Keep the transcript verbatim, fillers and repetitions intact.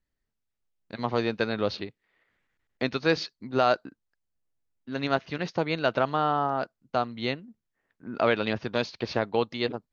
Es más fácil entenderlo así. Entonces, la, la animación está bien, la trama también. A ver, la animación no es que sea GOTY,